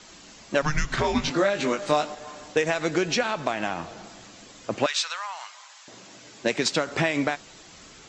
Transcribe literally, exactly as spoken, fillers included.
Every new college graduate thought they'd have a good job by now, a place of their own. They could start paying back